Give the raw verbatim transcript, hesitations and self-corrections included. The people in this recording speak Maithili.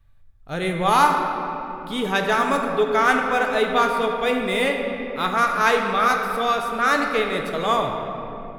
अरे वाह! की हजामक दोकान पर अयबासँ पहिने अहाँ आइ माथसँ स्नान कयने छलहुँ?